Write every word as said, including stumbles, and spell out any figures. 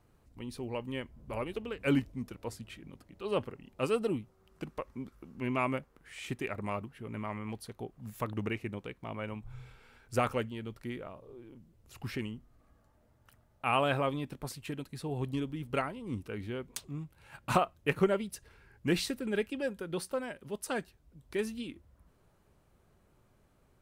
Oni jsou hlavně, hlavně to byly elitní trpasličí jednotky, to za prvý. A za druhý, trpa, my máme šity armádu, že jo? Nemáme moc jako fakt dobrých jednotek, máme jenom základní jednotky a zkušený. Ale hlavně trpasličí jednotky jsou hodně dobrý v bránění, takže... Hm. A jako navíc, než se ten regiment dostane odsaď ke zdi